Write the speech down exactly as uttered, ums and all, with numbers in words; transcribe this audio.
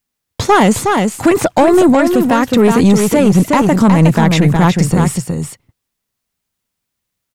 Plus, Plus Quince only Quince works only with factories that use safe and ethical manufacturing, manufacturing practices. practices.